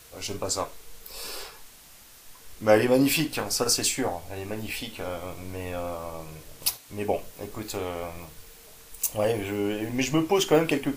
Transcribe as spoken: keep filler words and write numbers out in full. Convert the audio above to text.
J'aime pas ça. Mais elle est magnifique, hein, ça c'est sûr. Elle est magnifique, euh, mais euh, mais bon, écoute, euh, ouais, je, mais je me pose quand même quelques